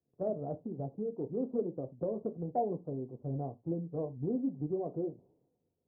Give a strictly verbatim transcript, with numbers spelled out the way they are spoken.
चार राशि राखिएको यो शैली त दर्शकले पाउन सकेको छैन। फिल्म र म्युजिक भिडियोमा क्रेज